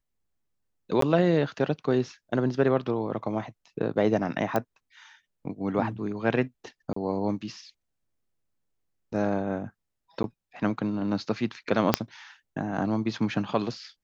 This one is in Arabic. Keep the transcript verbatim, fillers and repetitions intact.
والله اختيارات كويسة. أنا بالنسبة لي برضو رقم واحد، آه، بعيدا عن أي حد مم. ولوحده يغرد، هو ون بيس. توب. احنا ممكن نستفيد في الكلام أصلا آه، عن ون بيس ومش هنخلص.